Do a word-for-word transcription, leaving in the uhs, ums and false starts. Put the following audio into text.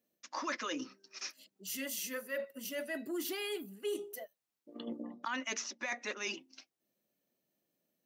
Quickly. Je, je, vais, je vais bouger vite. Unexpectedly.